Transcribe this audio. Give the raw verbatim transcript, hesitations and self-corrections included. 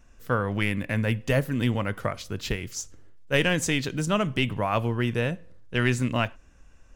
for a win, and they definitely want to crush the Chiefs. They don't see each other. There's not a big rivalry there. There isn't like